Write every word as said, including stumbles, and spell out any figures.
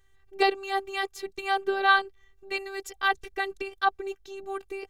ਗਰਮੀਆਂ ਦੀਆਂ ਛੁੱਟੀਆਂ ਦੌਰਾਨ ਦਿਨ ਵਿੱਚ ਅੱਠ ਘੰਟੇ ਆਪਣੇ ਕੀਬੋਰਡ 'ਤੇ